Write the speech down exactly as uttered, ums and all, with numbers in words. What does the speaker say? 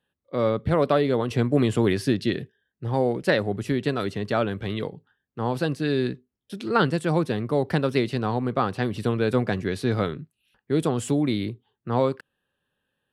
呃飘落到一个完全不明所以的世界，然后再也回不去见到以前的家人朋友，然后甚至就让你在最后只能够看到这一切，然后没办法参与其中的这种感觉是很有一种疏离，然后